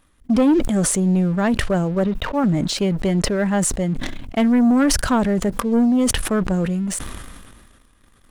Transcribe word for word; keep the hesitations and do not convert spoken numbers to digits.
Dame Ilse knew right well what a torment she had been to her husband, and remorse caught her the gloomiest forebodings.